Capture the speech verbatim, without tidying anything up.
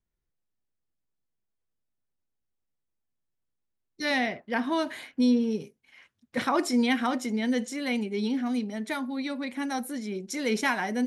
对，然后你好几年、好几年的积累，你的银行里面账户又会看到自己积累下来的